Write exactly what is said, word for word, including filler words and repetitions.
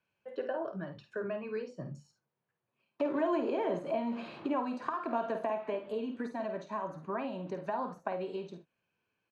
development for many reasons. It really is. And, you know, we talk about the fact that eighty percent of a child's brain develops by the age of